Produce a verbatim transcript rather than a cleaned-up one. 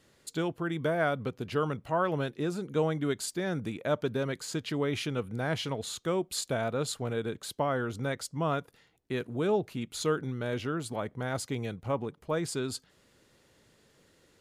Still pretty bad, but the German parliament isn't going to extend the epidemic situation of national scope status when it expires next month. It will keep certain measures like masking in public places.